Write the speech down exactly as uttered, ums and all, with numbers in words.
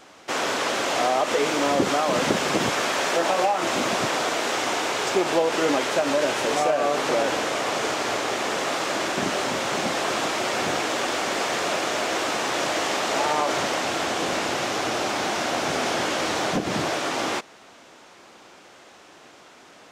Uh, up to eighty miles an hour. For how long? It's going to blow through in like ten minutes, they oh, said. Okay. But